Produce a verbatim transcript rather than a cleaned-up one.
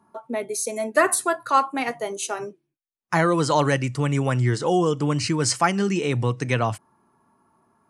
medicine, and that's what caught my attention. Ira was already twenty-one years old when she was finally able to get off.